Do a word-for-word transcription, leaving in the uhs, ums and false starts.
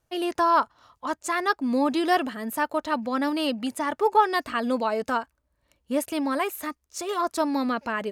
तपाईँले त अचानक मोड्युलर भान्साकोठा बनाउने विचार पो गर्न थाल्नुभयो त! यसले मलाई साँच्चै अचम्ममा पाऱ्यो।